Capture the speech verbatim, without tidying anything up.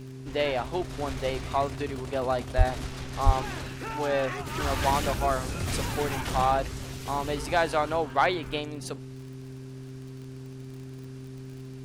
day, I hope one day Call of Duty will get like that, um, with, you know, Bondahar supporting C O D. Um, as you guys all know, Riot Gaming support